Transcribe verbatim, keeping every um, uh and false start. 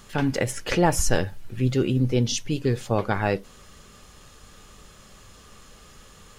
Ich fand es klasse, wie du ihm den Spiegel vorgehalten